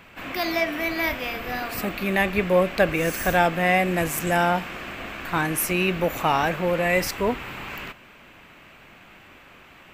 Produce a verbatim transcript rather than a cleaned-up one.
गले में लगेगा। सकीना की बहुत तबीयत ख़राब है, नज़ला, खांसी, बुखार हो रहा है इसको।